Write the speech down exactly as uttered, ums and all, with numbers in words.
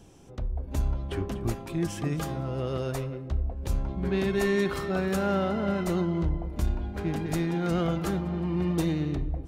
चुपके से आए मेरे ख्यालों के आंगन में,